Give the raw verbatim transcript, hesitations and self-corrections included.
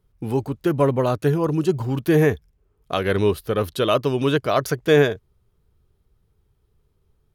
وہ کتے بڑبڑاتے ہیں اور مجھے گھورتے ہیں۔ اگر میں اس طرف چلا تو وہ مجھے کاٹ سکتے ہیں۔